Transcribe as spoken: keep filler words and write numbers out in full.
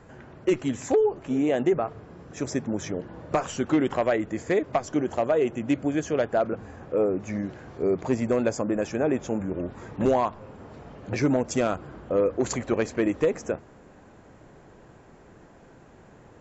et qu'il faut qu'il y ait un débat sur cette motion, parce que le travail a été fait, parce que le travail a été déposé sur la table euh, du euh, président de l'Assemblée nationale et de son bureau. Moi, je m'en tiens euh, au strict respect des textes.